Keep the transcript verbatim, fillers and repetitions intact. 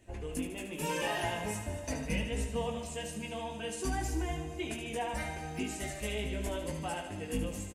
Ni me miras, que desconoces mi nombre, eso es mentira. Dices que yo no hago parte de los